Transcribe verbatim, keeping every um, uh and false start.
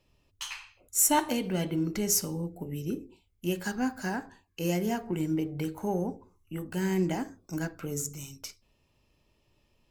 Sir Edward Muteesa owookubiri ye Kabaka eyali akulembeddeko Uganda nga Pulezidenti.